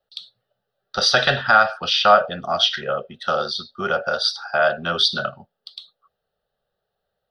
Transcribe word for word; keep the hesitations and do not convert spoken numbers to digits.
The second half was shot in Austria because Budapest had no snow.